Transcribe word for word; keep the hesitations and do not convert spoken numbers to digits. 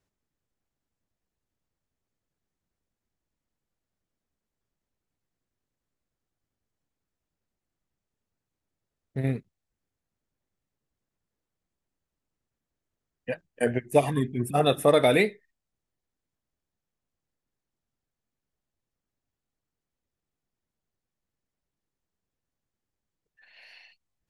مم. يعني تنصحني تنصحني اتفرج عليه؟